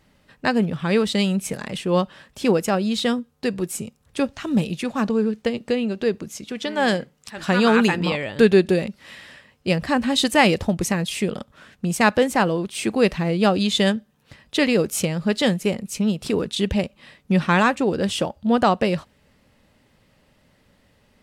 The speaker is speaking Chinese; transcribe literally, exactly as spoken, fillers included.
那个女孩又呻吟起来说，替我叫医生，对不起。就她每一句话都会跟跟一个对不起，就真的很有礼貌。嗯、对对对，眼看她是再也痛不下去了，米夏奔下楼去柜台要医生，这里有钱和证件，请你替我支配。女孩拉住我的手，摸到背后。